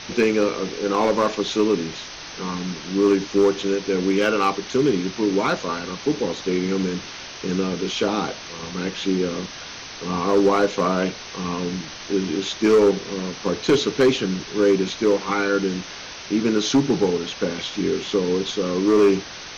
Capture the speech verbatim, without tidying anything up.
thing uh, in all of our facilities. Um, really fortunate that we had an opportunity to put Wi-Fi in our football stadium and in uh, the shot. Um, actually, uh, uh, our Wi-Fi um, is, is still uh, participation rate is still higher than even the Super Bowl this past year. So it's uh, really